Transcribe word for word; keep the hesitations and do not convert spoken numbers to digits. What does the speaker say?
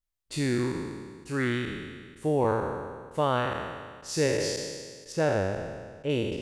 two, three, four, five, six, seven, eight.